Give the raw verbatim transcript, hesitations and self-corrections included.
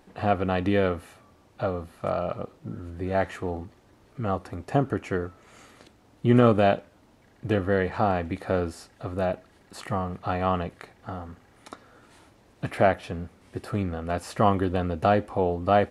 have an idea of, of uh, the actual melting temperature, you know that they're very high because of that strong ionic um, attraction between them. That's stronger than the dipole. Dipole